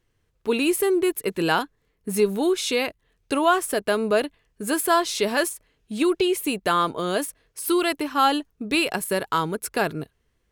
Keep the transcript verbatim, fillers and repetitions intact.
پُلیٖسن دِژ اطلاع زِ وُہ شےٚ ترٛواہ ستمبر زٕ ساس شےٚ ہس یوٗ ٹی سی تام ٲس صورتحال بے اثر آمٕژ کرنہٕ۔